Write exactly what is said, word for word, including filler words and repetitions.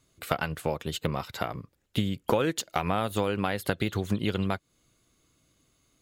verantwortlich gemacht haben. Die Goldammer soll Meister Beethoven ihren